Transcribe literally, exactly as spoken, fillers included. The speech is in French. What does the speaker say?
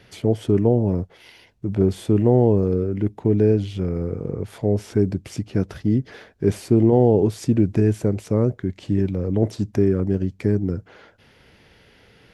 selon, euh, ben, selon euh, le collège euh, français de psychiatrie et selon aussi le D S M cinq, qui est la- l'entité américaine